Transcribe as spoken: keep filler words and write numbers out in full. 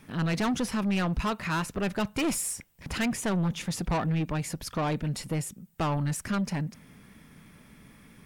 And I don't just have my own podcast, but I've got this. Thanks so much for supporting me by subscribing to this bonus content.